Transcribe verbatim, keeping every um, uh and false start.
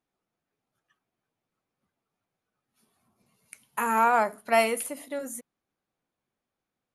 Ah, pra esse friozinho.